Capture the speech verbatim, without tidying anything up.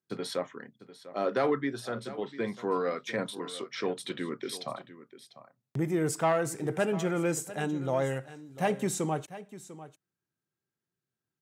to the suffering. To the suffering. Uh, that would be the sensible uh, be thing the for uh, Chancellor for, uh, Scholz to do at this time. To do at this time. Dmitry Raskaris, independent journalist and lawyer. Thank you so much. Thank you so much.